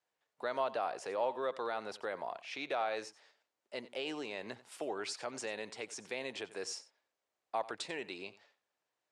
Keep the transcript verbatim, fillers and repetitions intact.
Grandma dies. They all grew up around this grandma. She dies. An alien force comes in and takes advantage of this opportunity